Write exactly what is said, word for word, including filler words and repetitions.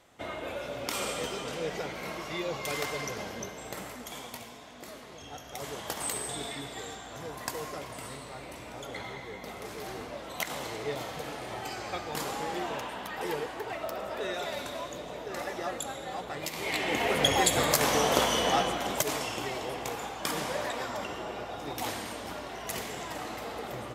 Hier ist bei der Sendung. Also, das ist die Tüte. Also, so sagen wir mal, also, hier,不過佢呢個，哎呀，即係啊，即係有老闆經常喺度啊，自己